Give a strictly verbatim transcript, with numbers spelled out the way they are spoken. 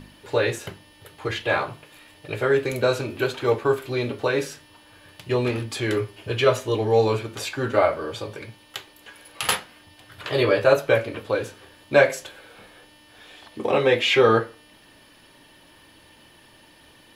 place, push down. And if everything doesn't just go perfectly into place, you'll need to adjust the little rollers with the screwdriver or something. Anyway, that's back into place. Next, you want to make sure